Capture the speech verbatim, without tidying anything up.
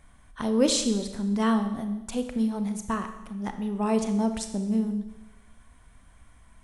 I wish he would come down and take me on his back and let me ride him up to the moon.